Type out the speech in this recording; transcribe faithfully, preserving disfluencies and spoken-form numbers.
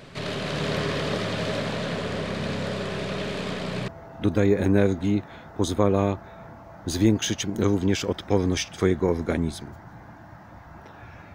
Dodaje energii, pozwala zwiększyć również odporność Twojego organizmu.